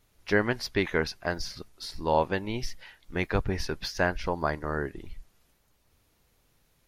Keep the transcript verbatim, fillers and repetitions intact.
German speakers and Slovenes make up a substantial minority.